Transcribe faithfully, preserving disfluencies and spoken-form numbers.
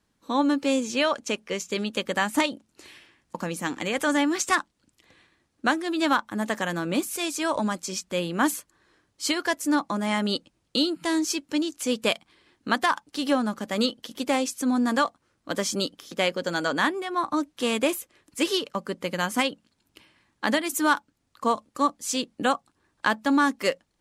ホームページをチェックしてみてください。おかみさんありがとうございました。番組ではあなたからのメッセージをお待ちしています。就活のお悩み、インターンシップについて、また企業の方に聞きたい質問など、私に聞きたいことなど何でも OK です。ぜひ送ってください。アドレスはここしろアットマーク